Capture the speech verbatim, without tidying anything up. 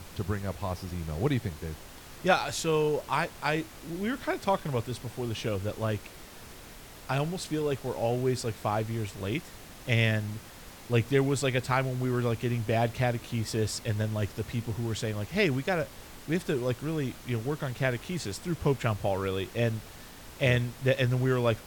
to bring up Haas's email. What do you think, Dave? Yeah, so I, I we were kind of talking about this before the show, that like I almost feel like we're always like five years late, and like there was like a time when we were like getting bad catechesis, and then like the people who were saying like, hey, we gotta we have to like really you know work on catechesis through Pope John Paul really, and and th- and then we were like,